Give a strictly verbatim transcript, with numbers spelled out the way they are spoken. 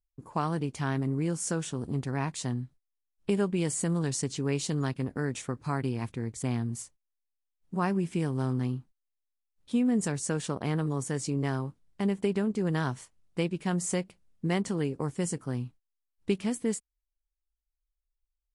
quality time and real social interaction. It'll be a similar situation like an urge for party after exams. Why we feel lonely. Humans are social animals, as you know, and if they don't do enough, they become sick, mentally or physically. Because this